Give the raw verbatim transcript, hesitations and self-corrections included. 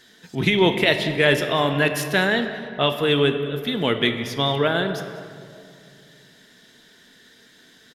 We will catch you guys all next time, hopefully with a few more Biggie Small rhymes.